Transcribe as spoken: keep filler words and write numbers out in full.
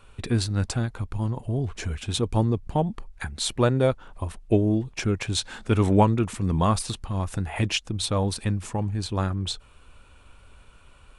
It is an attack upon all churches, upon the pomp and splendour of all churches that have wandered from the Master's path and hedged themselves in from his lambs.